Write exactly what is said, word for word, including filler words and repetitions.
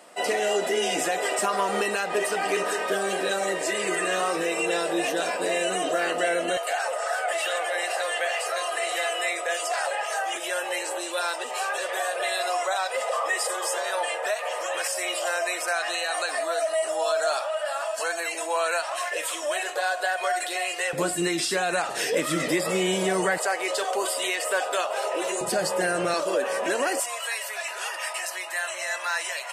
Tell D's every time I'm in that bitch, I'm getting down, down G's. Now I'm hanging out, just dropping, right, right, right. It's your race, so back, so the young niggas that challenge. We young niggas, we robbing. The bad man, no robbing. They should say I'm back. My scenes, nine niggas out there, I'm like, real nigga, what up? Real nigga, what up? If you win about that murder game, then bustin' nigga, shout out. If you diss me in your racks, I get your pussy ass stuck up. When you touch down my hood. Now I see